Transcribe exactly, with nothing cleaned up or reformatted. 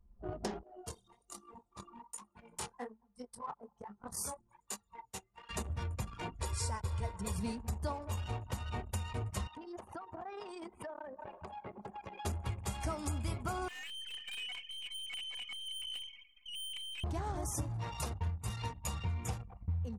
Un, deux, trois, garçon. Chaque dix-huit ans, ils sont pris comme des beaux garçons. Ils